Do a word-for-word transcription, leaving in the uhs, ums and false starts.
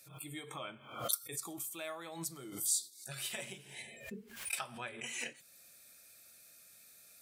I'll give you a poem. It's called Flareon's Moves. Okay. Can't wait.